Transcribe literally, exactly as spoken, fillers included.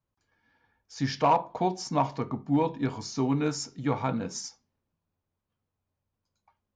Sie starb kurz nach der Geburt ihres Sohnes Johannes.